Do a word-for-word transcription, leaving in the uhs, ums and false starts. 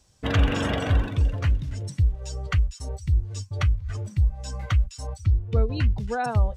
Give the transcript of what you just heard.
Where we grow